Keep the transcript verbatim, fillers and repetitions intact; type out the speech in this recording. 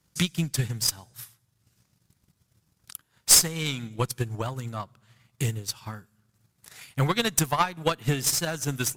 speaking to himself, saying what's been welling up in his heart. And we're going to divide what he says in this